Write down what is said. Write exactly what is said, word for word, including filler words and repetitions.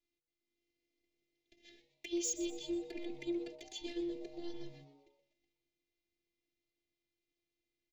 Песня Димка любимка Татьяна Буланова.